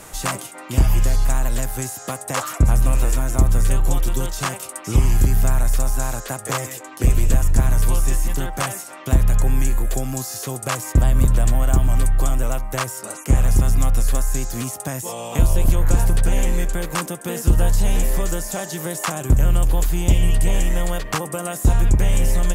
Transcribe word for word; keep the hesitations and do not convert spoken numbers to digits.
Cheque, minha vida é cara, leva esse patec. As notas mais altas eu conto do check. Louis Vivara, só Zara tá back. Baby das caras, você se tropeça. Flerta comigo como se soubesse. Vai me dar moral, mano, quando ela desce. Quero essas notas, só aceito em espécie. Eu sei que eu gasto bem, me pergunta o peso da chain. Foda-se o adversário, eu não confio em ninguém. Não é boba, ela sabe bem, só me